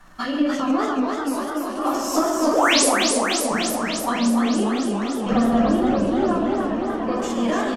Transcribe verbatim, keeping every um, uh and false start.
अहिलेसम्म